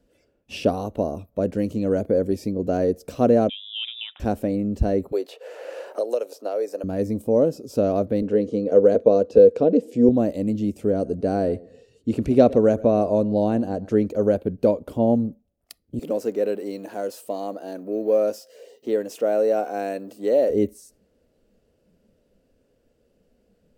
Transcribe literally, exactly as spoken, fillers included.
sharper by drinking Arepa every single day. It's cut out caffeine intake, which a lot of us know isn't amazing for us. So I've been drinking Arepa to kind of fuel my energy throughout the day. You can pick up Arepa online at drink arepa dot com. You can also get it in Harris Farm and Woolworths here in Australia. And yeah, it's